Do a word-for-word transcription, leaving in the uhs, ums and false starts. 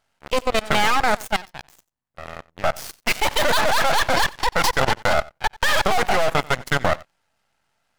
Is it a noun or a sentence? Uh, yes. Let's go with that. Don't make you all think too much.